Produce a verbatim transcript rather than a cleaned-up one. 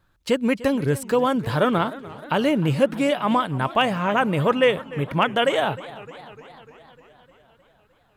ᱪᱮᱫ ᱢᱤᱫᱴᱟᱝ ᱨᱟᱹᱥᱠᱟᱹᱣᱟᱱ ᱫᱷᱟᱨᱚᱱᱟ ! ᱟᱞᱮ ᱱᱤᱦᱟᱹᱛ ᱜᱮ ᱟᱢᱟᱜ ᱱᱟᱯᱟᱭ ᱦᱟᱦᱟᱲᱟ ᱱᱮᱦᱚᱨ ᱞᱮ ᱢᱤᱴᱢᱟᱴ ᱫᱟᱲᱮᱭᱟᱜᱼᱟ ᱾